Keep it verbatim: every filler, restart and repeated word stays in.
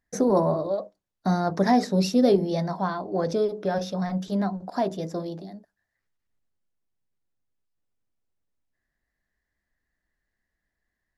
是我呃不太熟悉的语言的话，我就比较喜欢听那种快节奏一点的。